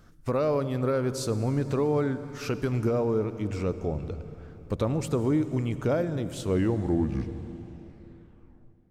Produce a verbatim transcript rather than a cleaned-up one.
Фрау не нравится Мумитроль, Шопенгауэр и Джаконда, потому что вы уникальный в своем роде.